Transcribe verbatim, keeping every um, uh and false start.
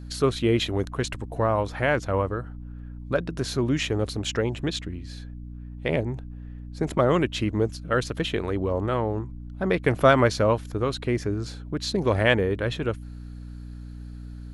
Association with Christopher Quarles has, however, led to the solution of some strange mysteries, and, since my own achievements are sufficiently well known, I may confine myself to those cases which single-handed I should have